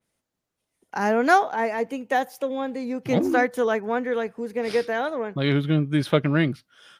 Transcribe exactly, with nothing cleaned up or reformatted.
I don't know. I, I think that's the one that you can start to like wonder like who's gonna get that other one. Like who's gonna get these fucking rings?